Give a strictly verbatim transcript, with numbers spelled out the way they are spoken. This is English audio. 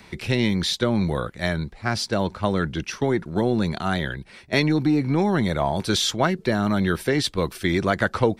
decaying stonework, and pastel-colored Detroit rolling iron, and you'll be ignoring it all to swipe down on your Facebook feed like a coke